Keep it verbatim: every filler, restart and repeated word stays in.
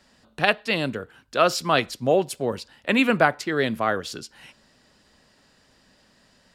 Pet dander, dust mites, mold spores, and even bacteria and viruses.